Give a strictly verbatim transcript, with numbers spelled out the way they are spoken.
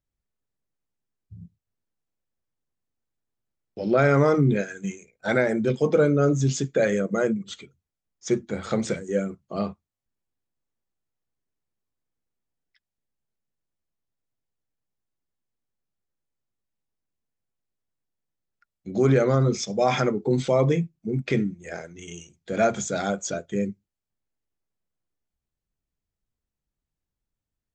والله يا مان، يعني انا عندي القدره ان انزل ستة ايام، ما عندي مشكله. ستة خمسة ايام اه. نقول يا مان الصباح انا بكون فاضي، ممكن يعني ثلاثة ساعات ساعتين.